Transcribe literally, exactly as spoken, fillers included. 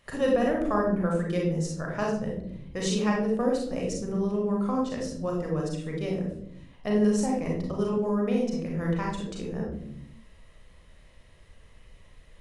Could have better pardoned her forgiveness of her husband if she had in the first place been a little more conscious of what there was to forgive, and in the second a little more romantic in her attachment to him.